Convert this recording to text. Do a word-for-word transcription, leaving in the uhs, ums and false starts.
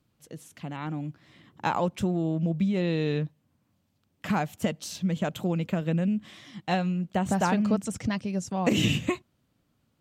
ist, keine Ahnung, Automobil- Kfz-Mechatronikerinnen. Ähm, dass Was dann, für ein kurzes, knackiges Wort.